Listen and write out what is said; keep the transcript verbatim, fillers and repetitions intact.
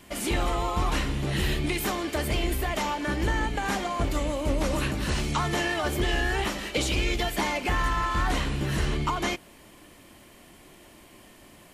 Ez jó, viszont az én szerelmem nem eladó. A nő az nő, és így az egál.